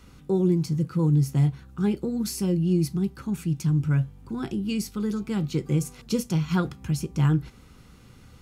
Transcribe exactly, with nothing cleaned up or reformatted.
all into the corners there. I also use my coffee tamperer, quite a useful little gadget this, just to help press it down.